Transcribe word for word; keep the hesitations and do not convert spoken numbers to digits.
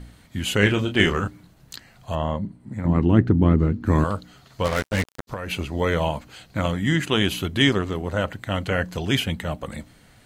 You say to the dealer, um, you know, I'd like to buy that car, but I think the price is way off. Now, usually it's the dealer that would have to contact the leasing company